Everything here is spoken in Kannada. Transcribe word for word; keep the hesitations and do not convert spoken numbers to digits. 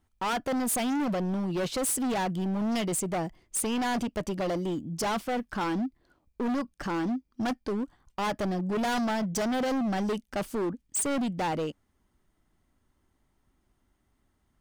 ಆತನ ಸೈನ್ಯವನ್ನು ಯಶಸ್ವಿಯಾಗಿ ಮುನ್ನಡೆಸಿದ ಸೇನಾಧಿಪತಿಗಳಲ್ಲಿ ಜಾಫರ್ ಖಾನ್, ಉಲುಘ್ ಖಾನ್ ಮತ್ತು ಆತನ ಗುಲಾಮ ಜನರಲ್ ಮಲಿಕ್ ಕಫೂರ್ ಸೇರಿದ್ದಾರೆ.